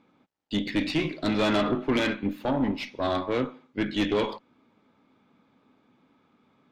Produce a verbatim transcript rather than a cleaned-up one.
Die Kritik an seiner opulenten Formensprache wird jedoch